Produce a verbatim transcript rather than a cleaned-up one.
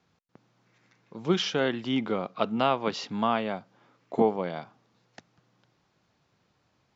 Высшая лига, одна восьмая ковая.